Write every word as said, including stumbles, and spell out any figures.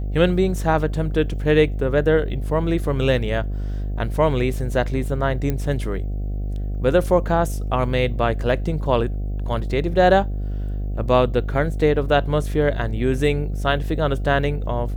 Human beings have attempted to predict the weather informally for millennia, and formally since at least the nineteenth century. Weather forecasts are made by collecting quantitative data about the current state of the atmosphere and using scientific understanding of